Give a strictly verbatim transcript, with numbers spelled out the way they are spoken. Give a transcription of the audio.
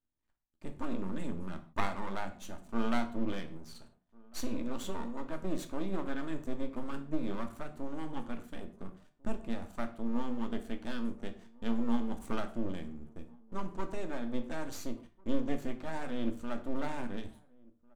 che poi non è una parolaccia, flatulenza. Sì, lo so, lo capisco, io veramente dico, ma Dio ha fatto un uomo perfetto, perché ha fatto un uomo defecante e un uomo flatulente? Non poteva evitarsi il defecare, il flatulare?